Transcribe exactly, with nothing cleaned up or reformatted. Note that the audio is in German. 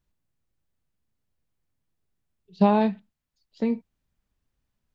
Total. Klingt